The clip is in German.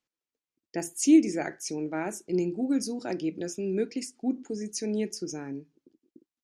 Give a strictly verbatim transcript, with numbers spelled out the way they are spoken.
Das Ziel dieser Aktion war es, in den Google-Suchergebnissen möglichst gut positioniert zu sein.